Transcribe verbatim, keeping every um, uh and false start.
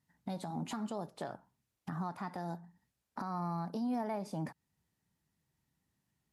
那种创作者，然后他的嗯音乐类型